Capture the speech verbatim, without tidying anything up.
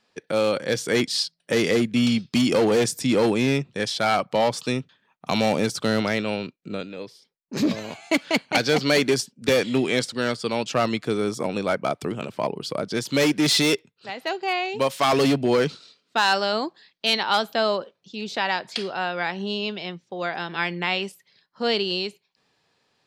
uh, S H A A D B O S T O N. That's Shad Boston. I'm on Instagram. I ain't on nothing else. Uh, I just made this that new Instagram, so don't try me because it's only like about three hundred followers. So I just made this shit. That's okay. But follow your boy. Follow. And also, huge shout out to uh, Raheem and for um, our nice hoodies.